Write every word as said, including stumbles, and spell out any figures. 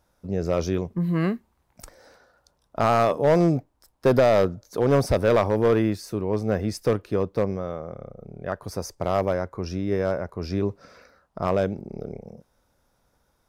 nezažil. Mm-hmm. A on teda, o ňom sa veľa hovorí, sú rôzne historky o tom, ako sa správa, ako žije, ako žil, ale